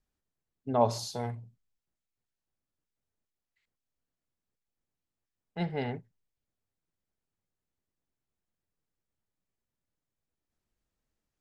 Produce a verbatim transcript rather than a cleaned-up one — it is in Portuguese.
Nossa. Uhum.